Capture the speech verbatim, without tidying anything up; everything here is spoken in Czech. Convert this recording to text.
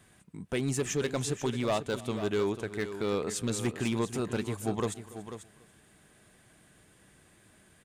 peníze všude, kam se podíváte v tom videu, tak jak jsme zvyklí od tady těch obrovských